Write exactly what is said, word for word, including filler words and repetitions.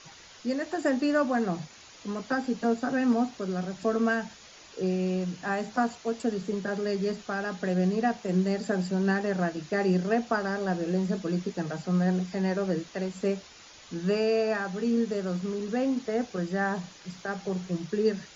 Y en este sentido, bueno, como casi todos sabemos, pues la reforma eh, a estas ocho distintas leyes para prevenir, atender, sancionar, erradicar y reparar la violencia política en razón de género del trece de abril de dos mil veinte, pues ya está por cumplir